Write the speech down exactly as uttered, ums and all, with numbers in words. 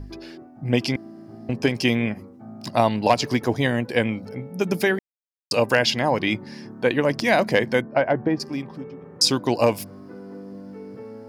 making thinking um, logically coherent, and the, the very of rationality that you're like, yeah, okay, that I, I basically include you in a circle of